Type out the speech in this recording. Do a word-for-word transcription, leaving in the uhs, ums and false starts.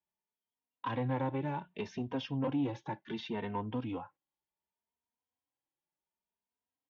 Haren arabera, ezintasun hori ez da krisiaren ondorioa.